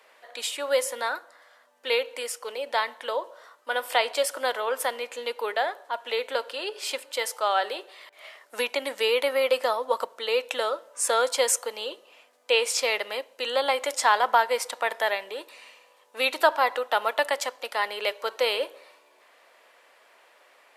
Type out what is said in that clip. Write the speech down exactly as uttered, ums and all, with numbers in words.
Tissue వేసిన plate తీసుకుని దాంట్లో మనం ఫ్రై చేసుకున్న రోల్స్ అన్నిటిని కూడా ఆ ప్లేట్లోకి షిఫ్ట్ చేసుకోవాలి. వీటిని వేడివేడిగా ఒక ప్లేట్లో సర్వ్ చేసుకుని టేస్ట్ చేయడమే. పిల్లలు అయితే చాలా బాగా ఇష్టపడతారండి. వీటితో పాటు టమాటో కచప్ని కానీ లేకపోతే